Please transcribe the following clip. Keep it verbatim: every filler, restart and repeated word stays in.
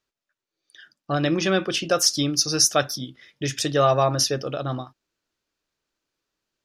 Ale nemůžeme počítat s tím, co se ztratí, když předěláváme svět od Adama.